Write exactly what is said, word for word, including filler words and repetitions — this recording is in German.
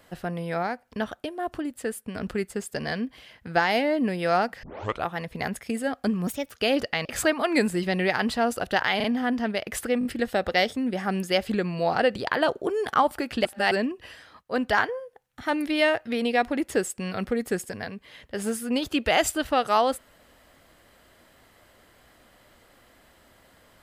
von New York noch immer Polizisten und Polizistinnen, weil New York hat auch eine Finanzkrise und muss jetzt Geld ein. Extrem ungünstig, wenn du dir anschaust. Auf der einen Hand haben wir extrem viele Verbrechen, wir haben sehr viele Morde, die alle unaufgeklärt sind und dann haben wir weniger Polizisten und Polizistinnen. Das ist nicht die beste Voraussetzung.